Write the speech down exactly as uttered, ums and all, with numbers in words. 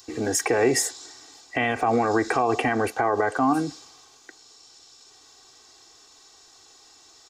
in this case. And if I want to recall the camera's power back on,